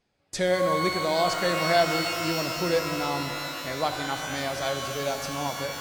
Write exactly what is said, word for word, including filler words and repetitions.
Turn or lick of the ice cream or however you want to put it, and, um, yeah, lucky enough for me I was able to do that tonight. But